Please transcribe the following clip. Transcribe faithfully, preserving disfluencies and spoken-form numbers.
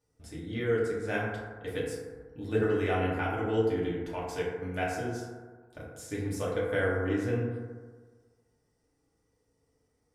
It's a year, it's exempt. If it's literally uninhabitable due to toxic messes, that seems like a fair reason.